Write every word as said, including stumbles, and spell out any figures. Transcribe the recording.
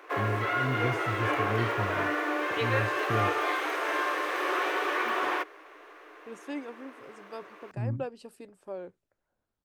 Äh, unrestliches Gerät haben. Und ja. Deswegen auf jeden Fall, also bei Papageien Mhm. bleibe ich auf jeden Fall.